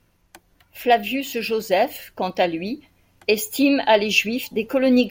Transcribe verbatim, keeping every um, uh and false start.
Flavius Josèphe, quant à lui, estime à les Juifs des colonies